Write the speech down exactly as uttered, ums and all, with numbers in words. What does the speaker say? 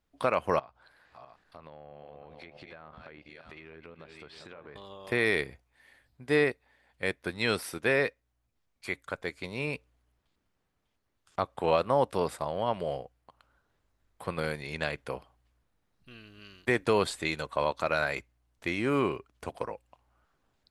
からほら、あ、あのー劇団入っていろいろな人調べあて、で、えっと、ニュースで結果的にアクアのお父さんはもうこの世にいないと。ー、うんうん。で、どうしていいのかわからないっていうところ。